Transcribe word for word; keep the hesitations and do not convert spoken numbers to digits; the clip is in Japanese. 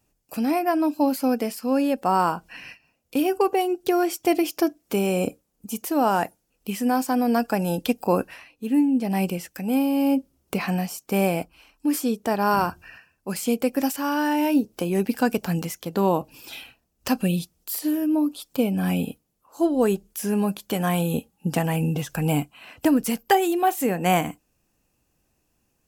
この間の放送でそういえば、英語勉強してる人って実はリスナーさんの中に結構いるんじゃないですかねって話して、もしいたら教えてくださいって呼びかけたんですけど、多分一通も来てない、ほぼ一通も来てないんじゃないんですかね。でも絶対いますよね。